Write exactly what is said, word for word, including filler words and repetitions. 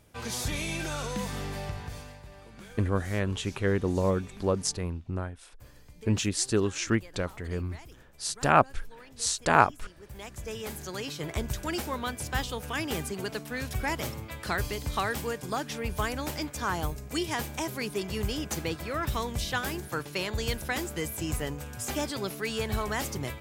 In her hand she carried a large blood-stained knife, and she still shrieked after him, "Stop! Stop!" Next day installation and twenty-four month special financing with approved credit. Carpet, hardwood, luxury vinyl, and tile. We have everything you need to make your home shine for family and friends this season. Schedule a free in-home estimate